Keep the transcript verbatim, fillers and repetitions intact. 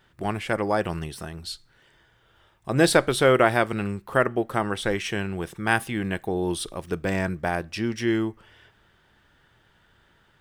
want to shed a light on these things. On this episode, I have an incredible conversation with Matthew Nichols of the band Bad Juju.